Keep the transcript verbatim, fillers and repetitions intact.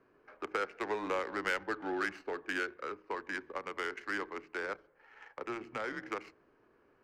The festival uh, remembered Rory's thirtieth, uh, thirtieth anniversary of his death. It has now exist-